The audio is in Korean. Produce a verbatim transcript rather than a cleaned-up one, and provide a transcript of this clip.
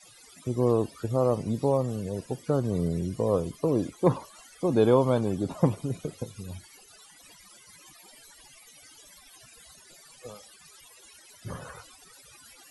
이거 그 사람 이번에 뽑자니 이거 또 또 또 내려오면 이게 다 문제거든요.